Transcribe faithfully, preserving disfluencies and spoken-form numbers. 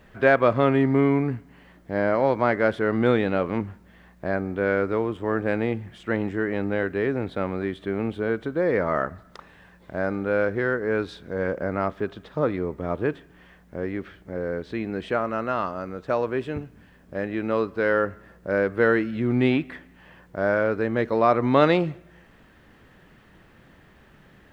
Dab a honeymoon. Uh, oh my gosh, there are a million of them. And uh, those weren't any stranger in their day than some of these tunes uh, today are. And uh, here is uh, an outfit to tell you about it. Uh, you've uh, seen the Sha Na Na on the television, and you know that they're uh, very unique. Uh, they make a lot of money.